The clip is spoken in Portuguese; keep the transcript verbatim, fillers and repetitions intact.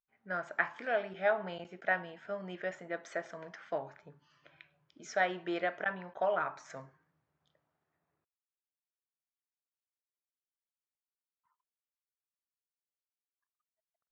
Nossa, aquilo ali realmente pra mim foi um nível assim de obsessão muito forte. Isso aí beira pra mim um colapso.